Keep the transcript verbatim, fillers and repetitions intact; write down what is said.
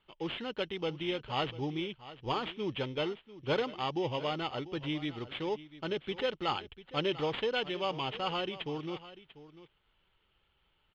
ઉષ્ણકટિબંધીય ઘાસભૂમિ, વાંસનું જંગલ, ગરમ આબોહવાના અલ્પજીવી વૃક્ષો અને પિચર પ્લાન્ટ અને ડ્રોસેરા જેવા માંસાહારી છોડનો